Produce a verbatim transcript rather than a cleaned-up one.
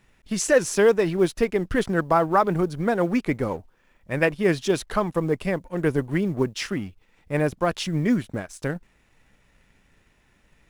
He says, sir, that he was taken prisoner by Robin Hood's men a week ago, and that he has just come from the camp under the greenwood tree, and has brought you news, master.